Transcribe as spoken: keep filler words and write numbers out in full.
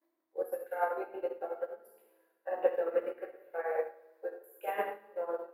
was a traveling with others and a Dominican friar with scant knowledge